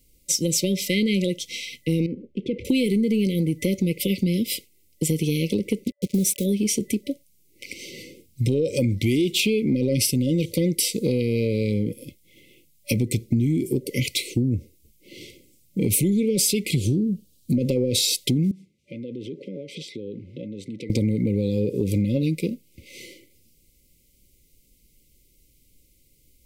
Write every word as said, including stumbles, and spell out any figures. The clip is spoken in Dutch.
Dat is wel fijn eigenlijk. Um, ik heb goede herinneringen aan die tijd, maar ik vraag me af, ben jij eigenlijk het, het nostalgische type? Bo, een beetje, maar langs de andere kant uh, heb ik het nu ook echt goed. Uh, vroeger was het zeker goed, maar dat was toen. En dat is ook wel afgesloten. Dat is niet dat ik daar nooit meer wil over nadenken.